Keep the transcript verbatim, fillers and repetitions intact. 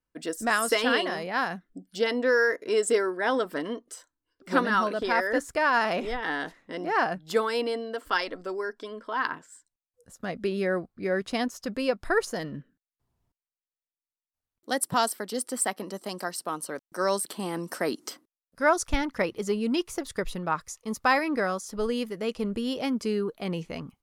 just Mao's saying China, yeah. gender is irrelevant. Come Women out hold up here. Half the sky. Yeah. And yeah. join in the fight of the working class. This might be your, your chance to be a person. Let's pause for just a second to thank our sponsor, Girls Can Crate. Girls Can Crate is a unique subscription box inspiring girls to believe that they can be and do anything.